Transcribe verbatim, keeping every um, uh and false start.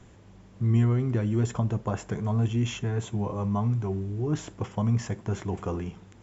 Mirroring their U S counterparts, technology shares were among the worst performing sectors locally.